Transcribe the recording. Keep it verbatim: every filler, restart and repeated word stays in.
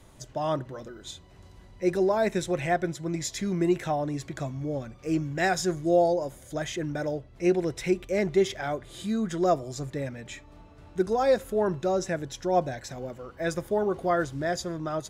Bond brothers. A Goliath is what happens when these two mini-colonies become one, a massive wall of flesh and metal, able to take and dish out huge levels of damage. The Goliath form does have its drawbacks, however, as the form requires massive amounts